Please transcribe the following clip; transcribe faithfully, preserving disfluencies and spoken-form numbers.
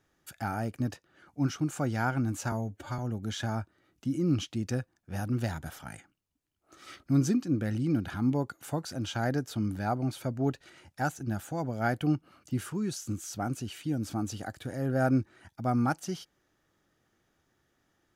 ereignet und schon vor Jahren in Sao Paulo geschah, die Innenstädte werden werbefrei. Nun sind in Berlin und Hamburg Volksentscheide zum Werbungsverbot erst in der Vorbereitung, die frühestens zwanzig vierundzwanzig aktuell werden, aber matzig